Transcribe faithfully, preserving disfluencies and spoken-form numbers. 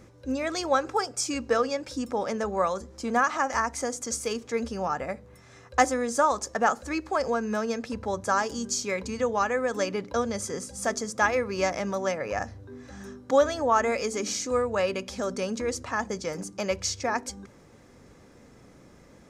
Nearly one point two billion people in the world do not have access to safe drinking water. As a result, about three point one million people die each year due to water-related illnesses such as diarrhea and malaria. Boiling water is a sure way to kill dangerous pathogens and extract